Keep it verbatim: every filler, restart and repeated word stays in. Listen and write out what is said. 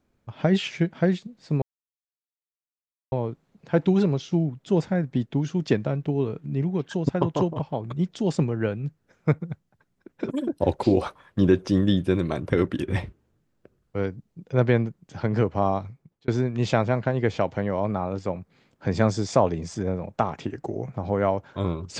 还学还什么哦，还读什么书？做菜比读书简单多了。你如果做菜都做不好，你做什么人？好酷啊！你的经历真的蛮特别的。呃，那边很可怕，就是你想象看一个小朋友要拿那种很像是少林寺那种大铁锅，然后要嗯，